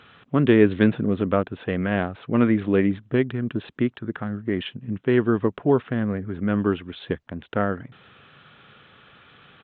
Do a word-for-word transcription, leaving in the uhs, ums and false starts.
One day, as Vincent was about to say Mass, one of these ladies begged him to speak to the congregation in favor of a poor family whose members were sick and starving.